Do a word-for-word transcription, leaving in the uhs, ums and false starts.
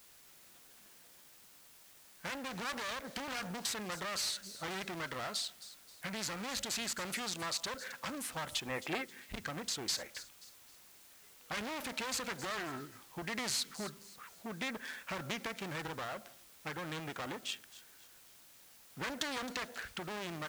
And they go there, two lakh books in Madras, I I T Madras, and he's amazed to see his confused master. Unfortunately, he commits suicide. I know of a case of a girl who did, his, who, who did her B Tech in Hyderabad, I don't name the college, went to M Tech to do in